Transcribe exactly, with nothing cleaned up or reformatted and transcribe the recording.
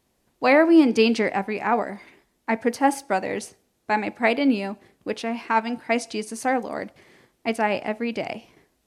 Why are we in danger every hour? I protest, brothers, by my pride in you, which I have in Christ Jesus our Lord, I die every day.